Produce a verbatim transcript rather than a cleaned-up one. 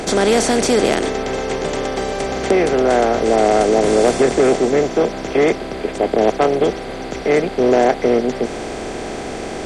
María Santillana. Es la, la, la renovación de este documento que está trabajando en la... En, en